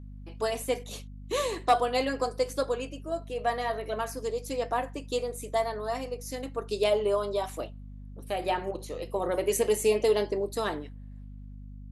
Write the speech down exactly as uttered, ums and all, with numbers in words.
puede ser que, para ponerlo en contexto político, que van a reclamar sus derechos y aparte quieren citar a nuevas elecciones porque ya el León ya fue. O sea, ya mucho. Es como repetirse presidente durante muchos años.